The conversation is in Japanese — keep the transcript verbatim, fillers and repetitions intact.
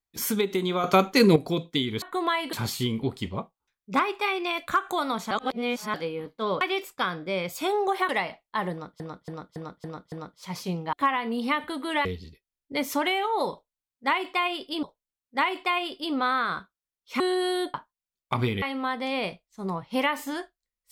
すべてにわたって残っている写真置き場？大体ね、過去の写真者で言うと、いっかげつかんでせんごひゃくぐらいあるの、の、の、の、の、の写真が。からにひゃくぐらい。で、それを、大体今、大体今、ひゃくアベレージまで、その減らす